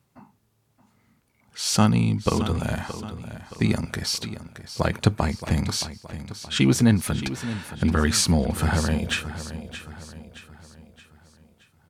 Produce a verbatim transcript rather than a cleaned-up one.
Sunny Baudelaire, the youngest, liked to bite things. She was an infant and very small for her age.